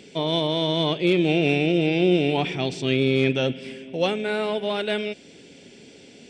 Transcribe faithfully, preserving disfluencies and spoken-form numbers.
قائم وحصيد وما ظلم